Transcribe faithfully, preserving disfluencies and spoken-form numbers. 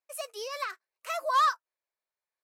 见敌人了，开火！